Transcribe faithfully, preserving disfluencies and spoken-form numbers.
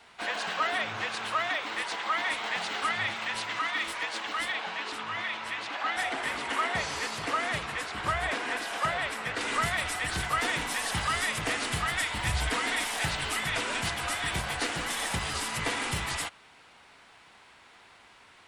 It's great, it's great, it's great, it's great, it's great, it's great, it's great, it's great, it's great, it's great, it's great, it's great, it's great, it's great, it's great, it's great, it's great, it's great, it's great, it's great.